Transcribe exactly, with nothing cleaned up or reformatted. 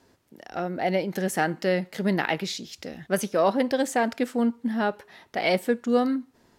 ähm, eine interessante Kriminalgeschichte. Was ich auch interessant gefunden habe, der Eiffelturm